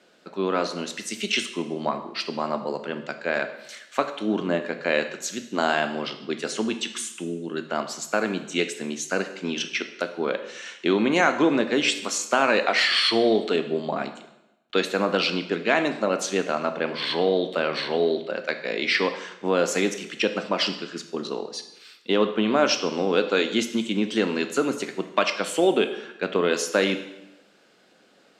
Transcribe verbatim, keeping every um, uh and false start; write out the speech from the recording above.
такую разную специфическую бумагу, чтобы она была прям такая фактурная какая-то, цветная, может быть, особой текстуры, там, со старыми текстами, из старых книжек, что-то такое. И у меня огромное количество старой, аж желтой бумаги. То есть она даже не пергаментного цвета, она прям желтая-желтая такая. Еще в советских печатных машинках использовалась. И я вот понимаю, что ну, это есть некие нетленные ценности, как вот пачка соды, которая стоит